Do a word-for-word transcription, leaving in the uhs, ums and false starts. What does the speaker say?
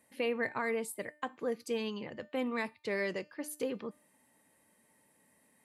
favorite artists that are uplifting, you know, the Ben Rector, the Chris Stapleton.